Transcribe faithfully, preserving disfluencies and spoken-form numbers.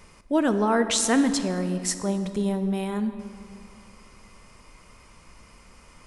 "What a large cemetery!" exclaimed the young man.